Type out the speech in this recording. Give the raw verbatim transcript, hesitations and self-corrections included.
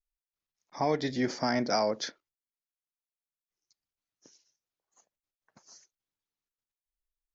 How did you find out?